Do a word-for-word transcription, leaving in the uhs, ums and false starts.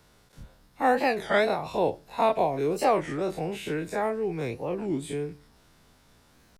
二战开打后，他保留教职的同时加入美国陆军。